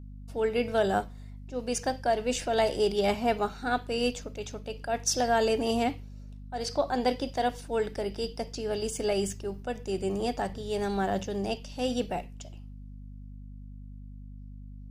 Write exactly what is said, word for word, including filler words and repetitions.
Folded वाला जो भी इसका कर्विश वाला एरिया है वहाँ पे छोटे छोटे कट्स लगा लेने हैं और इसको अंदर की तरफ फोल्ड करके कच्ची वाली सिलाई इसके ऊपर दे देनी है ताकि ये ना हमारा जो नेक है ये बैठ जाए।